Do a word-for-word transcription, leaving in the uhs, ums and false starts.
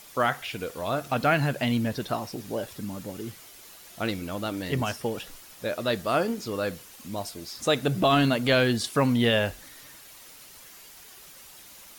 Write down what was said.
fractured it, right? I don't have any metatarsals left in my body. I don't even know what that means. In my foot. They're, are they bones or are they muscles? It's like the bone that goes from your